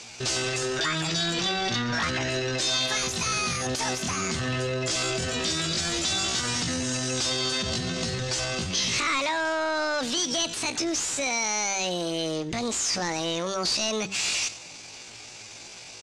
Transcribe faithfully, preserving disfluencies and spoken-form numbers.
Allô, Viguettes à tous, euh, et bonne soirée, on enchaîne